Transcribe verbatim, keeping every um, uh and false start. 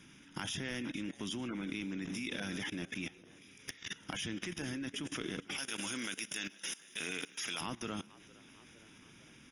عشان ينقذونا من ايه؟ من الضيقة اللي احنا فيها. عشان كده هنا تشوف حاجة مهمة جدا في العذراء